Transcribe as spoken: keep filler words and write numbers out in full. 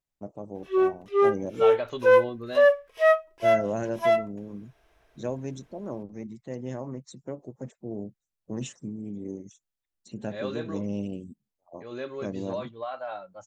Dá pra voltar, tá ligado? Larga todo mundo, né? É, larga todo mundo. Já o Vegeta não, o Vegeta ele realmente se preocupa, tipo, com os filhos, se tá É, eu tudo lembro, bem, ó, eu lembro um tá ligado? episódio lá da, da